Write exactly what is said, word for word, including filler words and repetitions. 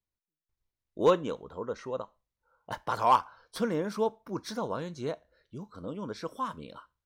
我扭头的说道：“哎，把头啊，村里人说不知道王元杰，有可能用的是化名啊，